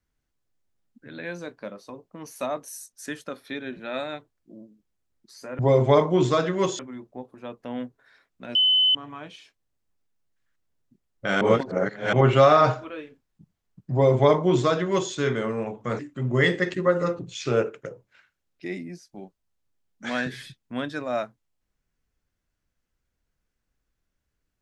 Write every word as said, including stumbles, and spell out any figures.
Beleza, cara, só cansado. Sexta-feira já, o, o cérebro Vou, vou abusar de você. e o corpo já estão, né, mas É, vou, é, vou já. por aí. Vou, vou abusar de você, meu. Não, aguenta que vai dar tudo certo, cara. Que isso, pô. Mas mande lá.